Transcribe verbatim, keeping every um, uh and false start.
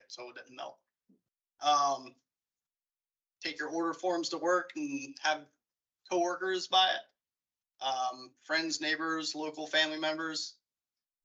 so it didn't melt. Um, take your order forms to work and have coworkers buy it. Um, friends, neighbors, local family members.